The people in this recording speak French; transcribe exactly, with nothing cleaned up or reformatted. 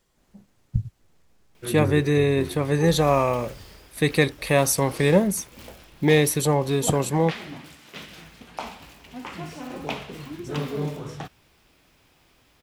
Tu avais des, tu avais déjà fait quelques créations freelance, mais ce genre de changement,